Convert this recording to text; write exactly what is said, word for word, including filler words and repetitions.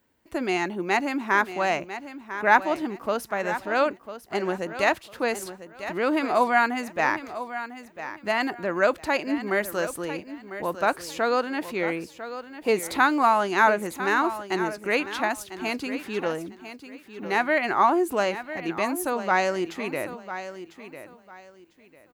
The man who met him halfway, met him halfway grappled him close by the throat, and with a deft twist, threw him over on his back. Then the rope tightened mercilessly, while Buck struggled in a fury, his tongue lolling out of his mouth and his great chest panting futilely. Never in all his life had he been so vilely treated.